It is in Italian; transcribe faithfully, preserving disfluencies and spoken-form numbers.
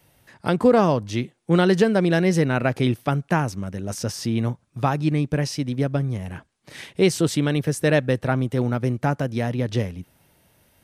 Ancora oggi, una leggenda milanese narra che il fantasma dell'assassino vaghi nei pressi di via Bagnera. Esso si manifesterebbe tramite una ventata di aria gelida.